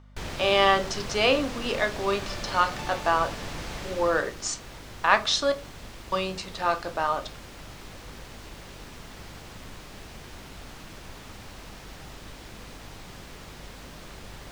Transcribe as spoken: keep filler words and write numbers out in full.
and today we are going to talk about words. Actually, I'm going to talk about